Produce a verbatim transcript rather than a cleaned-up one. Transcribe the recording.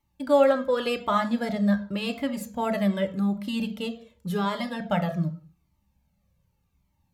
തീഗോളം പോലെ പാഞ്ഞുവരുന്ന മേഘവിസ്ഫോടനങ്ങൾ നോക്കിയിരിക്കെ ജ്വാലകൾ പടർന്നു.